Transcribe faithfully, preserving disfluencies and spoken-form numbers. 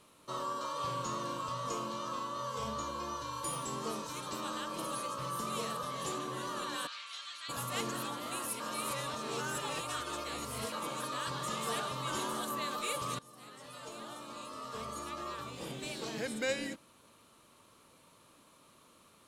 Remeio.